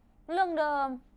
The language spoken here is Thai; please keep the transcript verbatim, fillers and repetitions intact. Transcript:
เรื่องเดิม